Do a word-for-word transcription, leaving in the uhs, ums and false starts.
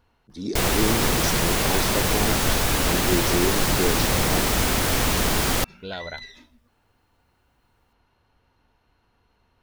Die Arena ist bald ausverkauft, man will sehen, wer es verkauft. Laura.